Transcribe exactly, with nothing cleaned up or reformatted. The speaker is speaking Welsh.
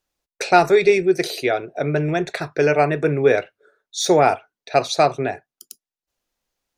Claddwyd ei weddillion ym mynwent capel yr Annibynwyr, Soar, Tarsarnau.